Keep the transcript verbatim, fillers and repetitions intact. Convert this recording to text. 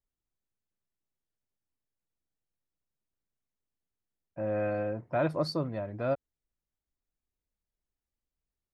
آه، انت عارف اصلا يعني ده